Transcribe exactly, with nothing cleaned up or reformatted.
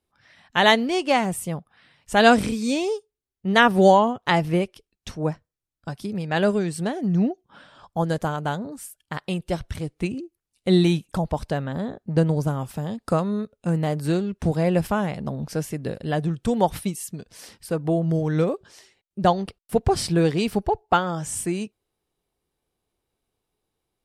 à la négation. Ça n'a rien à voir avec toi. OK? Mais malheureusement, nous, on a tendance à interpréter les comportements de nos enfants comme un adulte pourrait le faire. Donc, ça, c'est de l'adultomorphisme, ce beau mot-là. Donc, il ne faut pas se leurrer, il ne faut pas penser